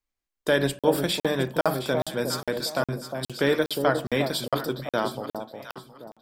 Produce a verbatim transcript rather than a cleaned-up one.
Tijdens professionele tafeltenniswedstrijden staan de spelers vaak meters achter de tafel.